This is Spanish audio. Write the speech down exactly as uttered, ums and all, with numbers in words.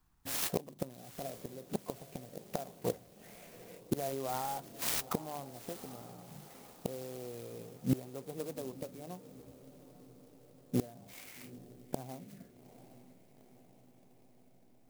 oportunidades para decirle las cosas que me gustaron, pues. Y ahí vas como, no sé, como eh, viendo qué es lo que te gusta a ti o no. Ya. Yeah. Ajá.